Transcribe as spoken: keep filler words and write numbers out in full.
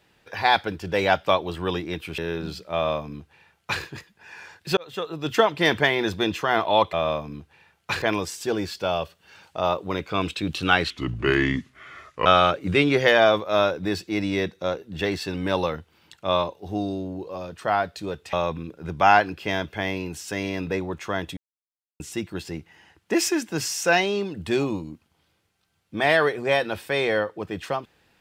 happened today I thought was really interesting is um, so so the Trump campaign has been trying all um, kind of silly stuff uh, when it comes to tonight's debate. Uh, then you have uh, this idiot uh, Jason Miller uh, who uh, tried to attack um, the Biden campaign, saying they were trying to secrecy. This is the same dude married who had an affair with a Trump.